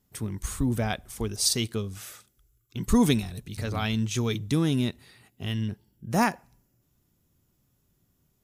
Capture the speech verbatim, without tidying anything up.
to improve at for the sake of improving at it, because I enjoy doing it, and that